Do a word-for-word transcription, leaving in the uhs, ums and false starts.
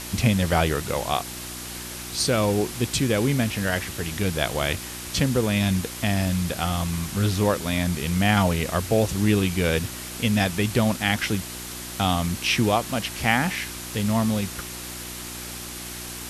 maintain their value or go up. So the two that we mentioned are actually pretty good that way. Timberland and um, Resortland in Maui are both really good in that they don't actually um, chew up much cash. They normally